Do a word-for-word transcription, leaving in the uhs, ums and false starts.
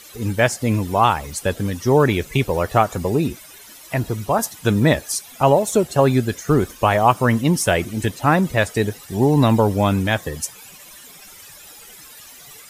investing lies that the majority of people are taught to believe. And to bust the myths, I'll also tell you the truth by offering insight into time-tested rule number one methods.